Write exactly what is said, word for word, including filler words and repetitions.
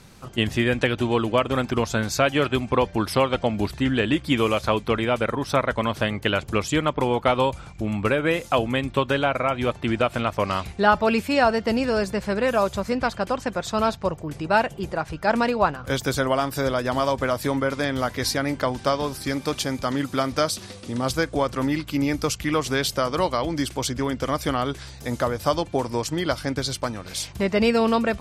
Incidente que tuvo lugar durante unos ensayos de un propulsor de combustible líquido. Las autoridades rusas reconocen que la explosión ha provocado un breve aumento de la radioactividad en la zona. La policía ha detenido desde febrero a ochocientas catorce personas por cultivar y traficar marihuana. Este es el balance de la llamada Operación Verde, en la que se han incautado ciento ochenta mil plantas y más de cuatro mil quinientos kilos de esta droga, un dispositivo internacional encabezado por dos mil agentes españoles. Detenido un hombre